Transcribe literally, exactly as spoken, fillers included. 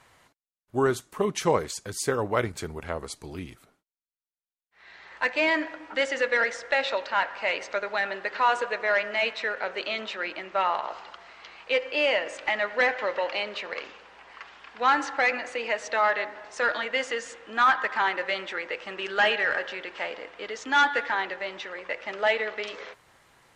We're as pro-choice as Sarah Weddington would have us believe. Again, this is a very special type case for the women because of the very nature of the injury involved. It is an irreparable injury. Once pregnancy has started, certainly this is not the kind of injury that can be later adjudicated. It is not the kind of injury that can later be...